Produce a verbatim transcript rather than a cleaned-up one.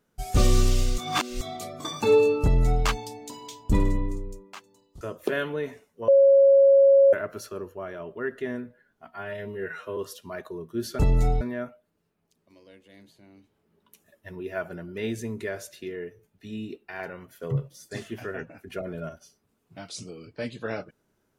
What's up, family? Welcome to another episode of Why Y'all Working. I am your host, Michael Ogusanya. I'm Alert Jameson. And we have an amazing guest here, the Adam Phillips. Thank you for, for joining us. Absolutely. Thank you for having me.